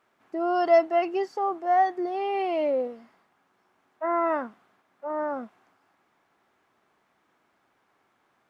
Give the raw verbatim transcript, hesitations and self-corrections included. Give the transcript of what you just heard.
Dude, I beg you so badly. Ah, ah.